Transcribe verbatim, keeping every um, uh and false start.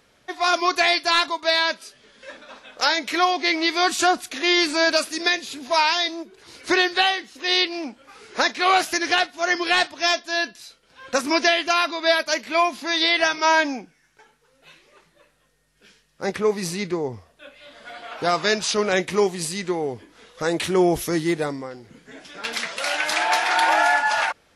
Vom Hotel Dagobert. Ein Klo gegen die Wirtschaftskrise, das die Menschen vereint. Für den Weltfrieden. Ein Klo, das den Rap vor dem Rap rettet. Das Modell Dagobert, ein Klo für jedermann. Ein Klo wie Sido. Ja, wenn schon, ein Klo wie Sido. Ein Klo für jedermann.